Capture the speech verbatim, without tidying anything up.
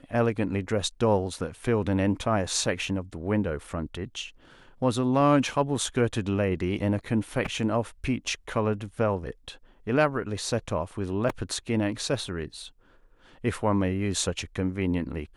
elegantly dressed dolls that filled an entire section of the window frontage, was a large hobble-skirted lady in a confection of peach-coloured velvet, elaborately set off with leopard skin accessories, if one may use such a conveniently